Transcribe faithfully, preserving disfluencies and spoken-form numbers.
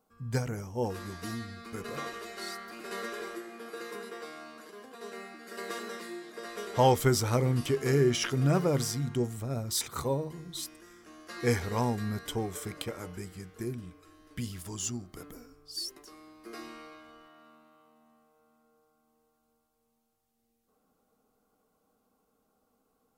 درهای او ببست. حافظ هر آن که عشق نورزید و وصل خواست، احرام طوف کعبه دل بی وضو ببست.